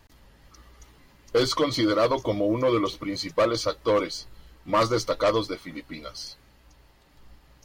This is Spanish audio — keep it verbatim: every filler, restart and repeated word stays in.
Es considerado como uno de los principales actores más destacados de Filipinas.